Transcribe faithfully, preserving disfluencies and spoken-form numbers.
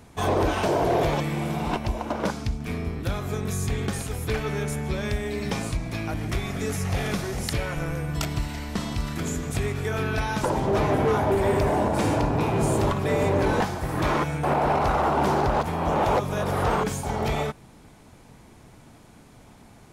Nothing seems to fill this place. I need this every time. So take your lies off my kids. Someday I will find the love that flows through me.